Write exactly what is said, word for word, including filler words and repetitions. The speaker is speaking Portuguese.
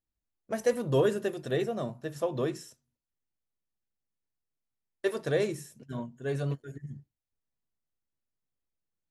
Mas teve o dois ou teve o três ou não? Teve só o dois? Teve o três? Não, três eu nunca vi.